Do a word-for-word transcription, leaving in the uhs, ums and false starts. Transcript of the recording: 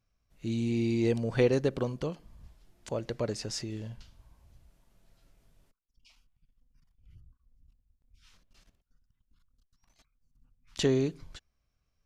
Y de mujeres de pronto, ¿cuál te parece así? Sí,